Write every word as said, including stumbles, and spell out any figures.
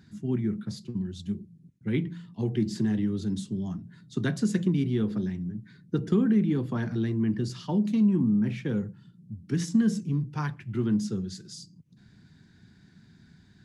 for your customers do, right? Outage scenarios and so on. So that's the second area of alignment. The third area of alignment is how can you measure business impact driven services?